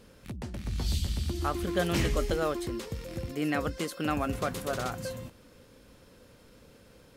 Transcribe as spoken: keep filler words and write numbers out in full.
Africa నుండి కొత్తగా వచ్చింది. దీన్ని ఎవరు తీసుకున్నా వన్ ఫార్టీ ఫోర్ అవర్స్